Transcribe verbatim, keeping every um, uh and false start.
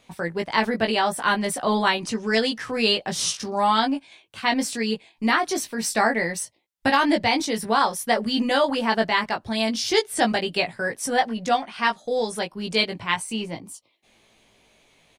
with everybody else on this O-line to really create a strong chemistry, not just for starters, but on the bench as well, so that we know we have a backup plan should somebody get hurt, so that we don't have holes like we did in past seasons.